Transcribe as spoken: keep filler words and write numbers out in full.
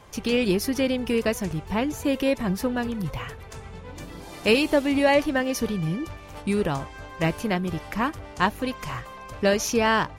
일 예수재림교회가 설립한 세계 방송망입니다. 에이더블유알 희망의 소리는 유럽, 라틴 아메리카, 아프리카, 러시아,